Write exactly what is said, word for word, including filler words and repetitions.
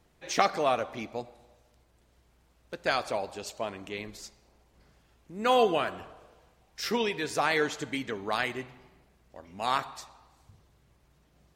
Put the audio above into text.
chuckle out of people, but that's all just fun and games. No one truly desires to be derided or mocked.